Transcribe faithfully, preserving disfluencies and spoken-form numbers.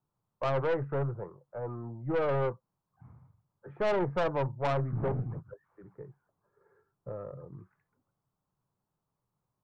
by a very further thing, and you are a shining example of why we don't think that should be the case. Um,